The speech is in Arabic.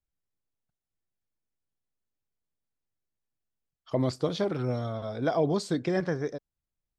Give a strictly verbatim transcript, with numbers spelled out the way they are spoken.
خمستاشر. آه، لا، او بص كده انت